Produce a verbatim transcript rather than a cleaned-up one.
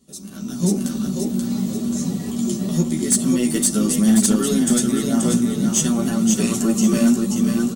I hope, I hope, I hope you guys can make it to those, man. I really enjoyed being out, chilling out, chilling with you, man, with you, man.